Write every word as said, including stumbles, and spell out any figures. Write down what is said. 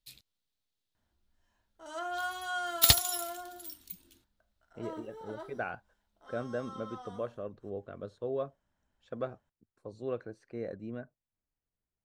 هي هي هي خدعة. الكلام ده ما بيتطبقش على أرض الواقع، بس هو شبه فزورة كلاسيكية قديمة